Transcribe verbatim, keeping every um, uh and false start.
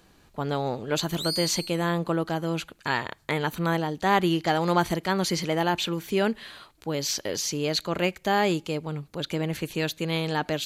Cuando los sacerdotes se quedan colocados en la zona del altar y cada uno va acercándose y se le da la absolución, pues si es correcta y que, bueno, pues qué beneficios tiene en la persona